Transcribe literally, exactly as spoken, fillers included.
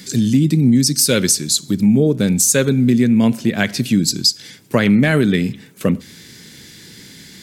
leading music services with more than seven million monthly active users, primarily from